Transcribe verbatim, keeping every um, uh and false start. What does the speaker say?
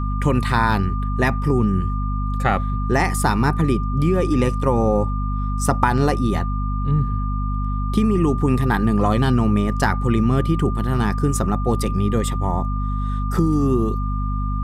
ทนทานและพลุนครับและสามารถผลิตเยื่ออิเล็กโทรสปันละเอียดที่มีรูพุนขนาดหนึ่งร้อยนาโนเมตรจากโพลิเมอร์ที่ถูกพัฒนาขึ้นสำหรับโปรเจกต์นี้โดยเฉพาะคือ